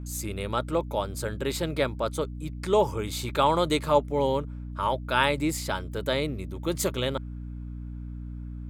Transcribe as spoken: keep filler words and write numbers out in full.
सिनेमांतलो concentration कॅम्पाचो इतलो हळशिकावणो देखाव पळोवन हांव कांय दीस शांततायेन न्हिदूंकच शकलें ना.